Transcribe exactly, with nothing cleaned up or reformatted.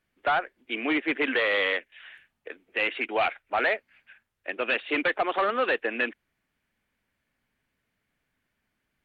y muy difícil de, de situar, ¿vale? Entonces siempre estamos hablando de tendencia.